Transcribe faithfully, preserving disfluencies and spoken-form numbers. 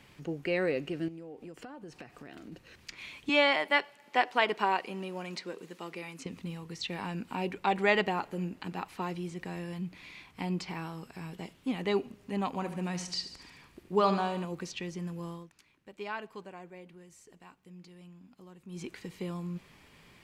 Bulgaria, given your, your father's background? Yeah, that that played a part in me wanting to work with the Bulgarian Symphony Orchestra. Um, I'd I'd read about them about five years ago, and and how uh, they you know they they're not one of the most well-known orchestras in the world. But the article that I read was about them doing a lot of music for film.